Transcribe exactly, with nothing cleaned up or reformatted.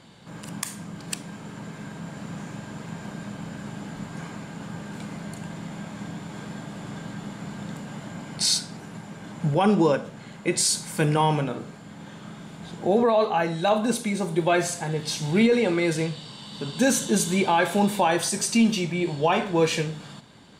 It's one word, it's phenomenal. So overall, I love this piece of device and it's really amazing. So this is the iPhone five sixteen G B white version.